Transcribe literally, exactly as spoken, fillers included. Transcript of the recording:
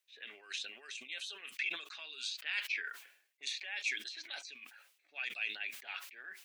and worse and worse. When you have someone of Peter McCullough's stature, his stature, this is not some fly-by-night doctor.